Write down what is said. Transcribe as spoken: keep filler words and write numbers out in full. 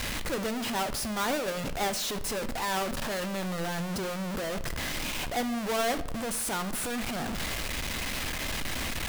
couldn't help smiling as she took out her memorandum book and wrote the song for him.